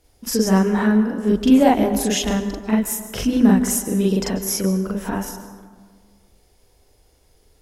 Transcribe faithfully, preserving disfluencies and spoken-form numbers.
Im Zusammenhang wird dieser Endzustand als Klimaxvegetation gefasst.